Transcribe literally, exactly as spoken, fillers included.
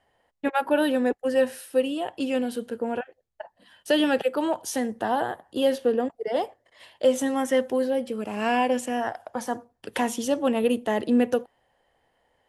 Yo me acuerdo, yo me puse fría y yo no supe cómo reaccionar. O sea, yo me quedé como sentada y después lo miré. Ese man se puso a llorar, o sea, o sea, casi se pone a gritar y me tocó.